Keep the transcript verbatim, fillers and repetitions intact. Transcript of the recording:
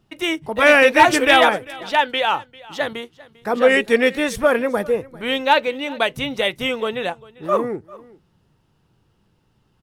Jambi ah, Jambi. Kamu itu nanti sport ni berarti. Binga kening batin jadi ngono lah.